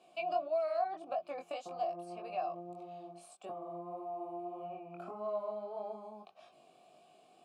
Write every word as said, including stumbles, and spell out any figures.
the words, but through fish lips. Here we go. Stone cold